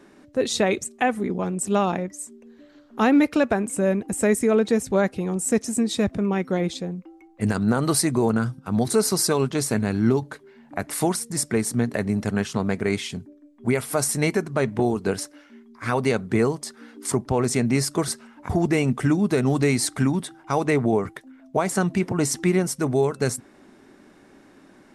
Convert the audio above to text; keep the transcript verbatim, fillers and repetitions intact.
that shapes everyone's lives. I'm Michaela Benson, a sociologist working on citizenship and migration. And I'm Nando Sigona. I'm also a sociologist and I look at forced displacement and international migration. We are fascinated by borders, how they are built through policy and discourse, who they include and who they exclude, how they work, why some people experience the world as